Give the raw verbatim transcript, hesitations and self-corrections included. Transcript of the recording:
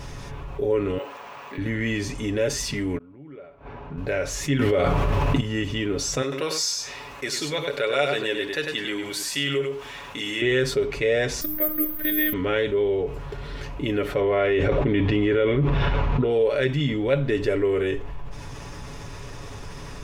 ono Luiz Inácio Lula da Silva yehino Santos e subaka talata nyande tati lewru silo yeso kes babdo pele maydo ina fawaye hakkunde dingiral do adi wadde jalore